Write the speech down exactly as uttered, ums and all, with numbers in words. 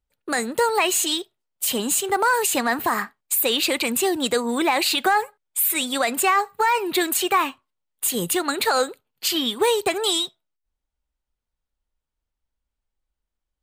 萌动来袭，全新的冒险玩法，随手拯救你的无聊时光，四亿玩家万众期待，解救萌宠只为等你。